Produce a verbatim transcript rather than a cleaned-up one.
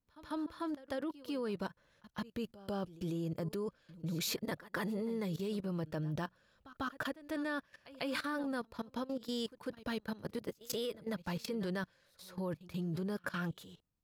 ꯐꯝꯐꯝ ꯇꯔꯨꯛꯀꯤ ꯑꯣꯏꯕ ꯑꯄꯤꯛꯄ ꯄ꯭ꯂꯦꯟ ꯑꯗꯨ ꯅꯨꯡꯁꯤꯠꯅ ꯀꯟꯅ ꯌꯩꯕ ꯃꯇꯝꯗ ꯄꯥꯈꯠꯇꯅ ꯑꯩꯍꯥꯛꯅ ꯐꯝꯐꯝꯒꯤ ꯈꯨꯠ ꯄꯥꯏꯐꯝ ꯑꯗꯨꯗ ꯆꯦꯠꯅ ꯄꯥꯏꯁꯤꯟꯗꯨꯅ ꯁꯣꯔ ꯊꯤꯡꯗꯨꯅ ꯈꯥꯡꯈꯤ ꯫